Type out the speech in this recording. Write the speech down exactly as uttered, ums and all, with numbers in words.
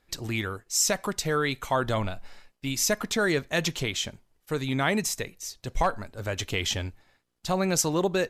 leader, Secretary Cardona, the Secretary of Education for the United States Department of Education, telling us a little bit